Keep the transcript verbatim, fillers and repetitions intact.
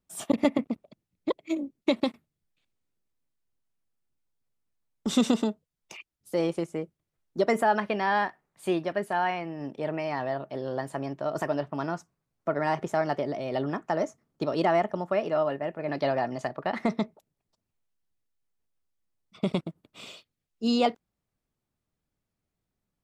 Sí, sí, sí. Yo pensaba más que nada, sí, yo pensaba en irme a ver el lanzamiento, o sea, cuando los humanos por primera vez pisaron la, tie- eh, la luna, tal vez. Tipo, ir a ver cómo fue y luego volver porque no quiero quedarme en esa época. Y al